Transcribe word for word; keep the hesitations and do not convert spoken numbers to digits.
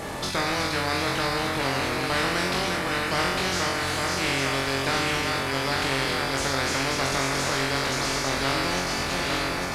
Estamos llevando a cabo con mayormente parques y los de Dani, verdad que les agradecemos bastante su ayuda que nos están dando.